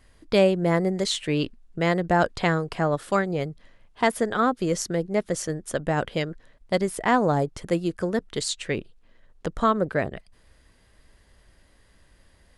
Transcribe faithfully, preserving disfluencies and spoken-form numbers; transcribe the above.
Day man in the street, man about town Californian has an obvious magnificence about him that is allied to the eucalyptus tree, the pomegranate.